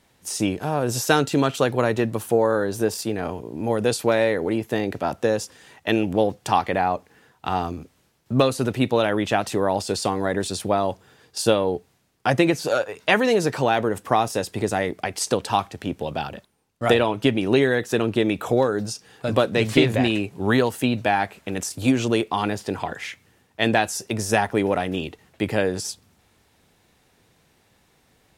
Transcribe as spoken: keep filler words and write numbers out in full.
see, oh, does this sound too much like what I did before? Or is this, you know, more this way? Or what do you think about this? And we'll talk it out. Um, most of the people that I reach out to are also songwriters as well. So I think it's uh, everything is a collaborative process because I, I still talk to people about it. Right. They don't give me lyrics, they don't give me chords, but, but they give me real feedback, and it's usually honest and harsh. And that's exactly what I need because